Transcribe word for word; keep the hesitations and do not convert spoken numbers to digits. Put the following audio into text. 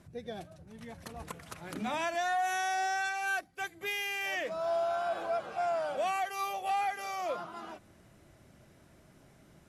ठीक है। नारे तकबीर, वाड़ू वाड़ू।